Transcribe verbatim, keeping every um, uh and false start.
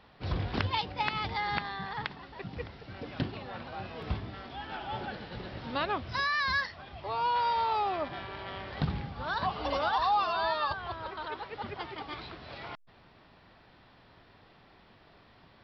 Hey, Santa! Mano! Ah! Whoa! Whoa! Whoa!